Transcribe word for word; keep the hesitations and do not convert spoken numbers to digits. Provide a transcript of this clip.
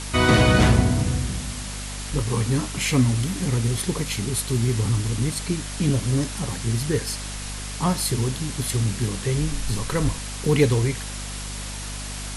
Доброго дня, шановні радіослухачі, у студії Богдан Брудницький і новини Радіо ес бе ес. А сьогодні у цьому бюлетені, зокрема, урядові